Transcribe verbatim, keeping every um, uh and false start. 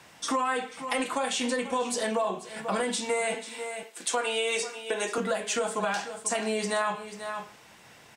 Subscribe, any questions, any problems, enroll. I'm an engineer for twenty years, been a good lecturer for about ten years now.